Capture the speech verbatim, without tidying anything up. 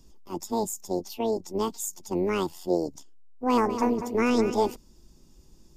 a tasty treat next to my feet. Well, don't mind if